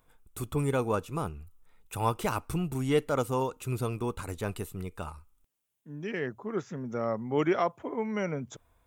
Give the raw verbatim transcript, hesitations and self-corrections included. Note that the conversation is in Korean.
두통이라고 하지만 정확히 아픈 부위에 따라서 증상도 다르지 않겠습니까? 네, 그렇습니다. 머리 아프면은